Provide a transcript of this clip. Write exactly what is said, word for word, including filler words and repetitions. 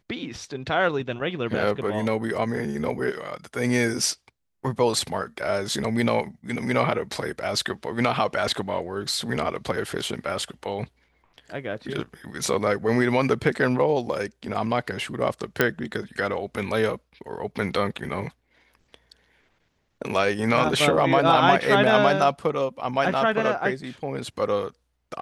beast entirely than regular Yeah, but you basketball. know, we, I mean, you know, we uh, the thing is, we're both smart guys. You know, we know, you know, we know how to play basketball. We know how basketball works. We know how to play efficient basketball. I got We you. just, so like when we won the pick and roll, like, you know, I'm not gonna shoot off the pick because you got to open layup or open dunk, you know. And like, you know, Uh, but sure, I we, might uh, not, I I might, hey try man, I might to, not put up, I might I not try put up to, I, crazy points, but uh,